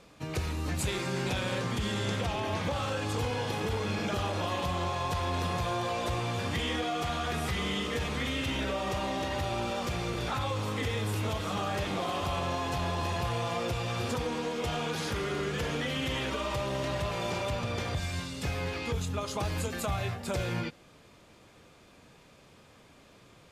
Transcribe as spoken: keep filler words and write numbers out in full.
Singe wieder Waldhof wunderbar. Wir siegen wieder. Auf geht's noch einmal. Tore, schöne Lieder. Durch blau-schwarze Zeiten.